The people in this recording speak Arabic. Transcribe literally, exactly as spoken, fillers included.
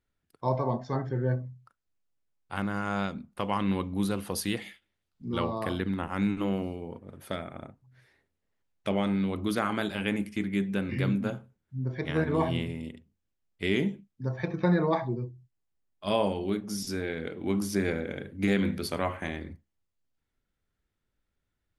اه طبعا تسمعني في الراب. انا طبعا والجوز الفصيح لو ده اتكلمنا عنه، فطبعا والجوز عمل اغاني كتير جدا جامدة. ده في حتة تانية لوحده. يعني ايه. ده في حتة تانية لوحده ده. اه ويجز. ويجز جامد بصراحة يعني.